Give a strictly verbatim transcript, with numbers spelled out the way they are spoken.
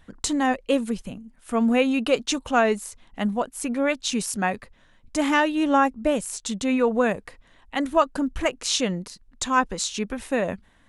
to know everything from where you get your clothes and what cigarettes you smoke to how you like best to do your work and what complexioned typist you prefer.